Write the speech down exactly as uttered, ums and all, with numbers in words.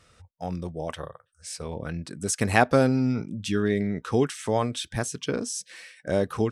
on the water. So, and this can happen during cold front passages. Uh, cold